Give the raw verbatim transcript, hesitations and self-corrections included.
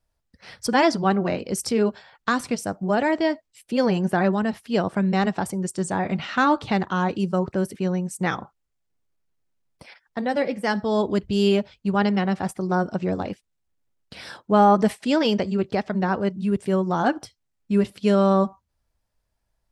So that is one way, is to ask yourself, what are the feelings that I want to feel from manifesting this desire, and how can I evoke those feelings now? Another example would be, you want to manifest the love of your life. Well, the feeling that you would get from that would, you would feel loved. You would feel